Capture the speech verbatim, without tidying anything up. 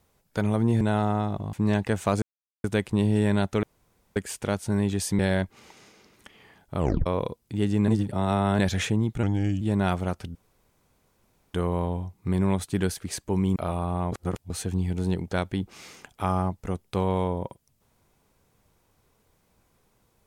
ten hlavní na v nějaké fázi té knihy je natolik ztracený, že si je jediné řešení pro něj je návrat do minulosti, do svých vzpomínek a se v nich hrozně utápí a proto